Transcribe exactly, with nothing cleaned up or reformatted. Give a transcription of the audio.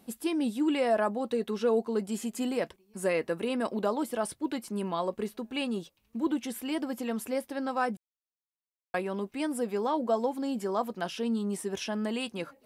С теми Юлия работает уже около десяти лет. За это время удалось распутать немало преступлений. Будучи следователем следственного отдела, району Пенза вела уголовные дела в отношении несовершеннолетних.